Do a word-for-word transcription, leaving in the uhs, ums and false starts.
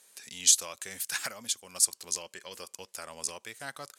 install könyvtáram, és akkor onnan szoktam az á pé, ott, ott tárom az á pé kákat,